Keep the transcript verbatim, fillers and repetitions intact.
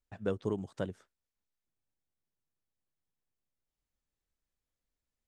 بطرق مختلفة.